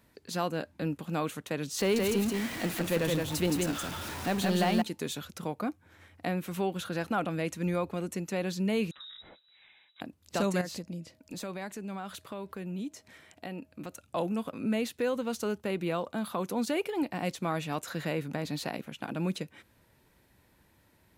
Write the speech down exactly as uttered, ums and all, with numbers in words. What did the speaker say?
Ze hadden een prognose voor twintig zeventien en voor twintig twintig. Daar hebben ze een lijntje tussen getrokken. En vervolgens gezegd, nou dan weten we nu ook wat het in twintig negentien... Dat zo werkt is, het niet. Zo werkt het normaal gesproken niet. En wat ook nog meespeelde was dat het P B L een grote onzekerheidsmarge had gegeven bij zijn cijfers. Nou, dan moet je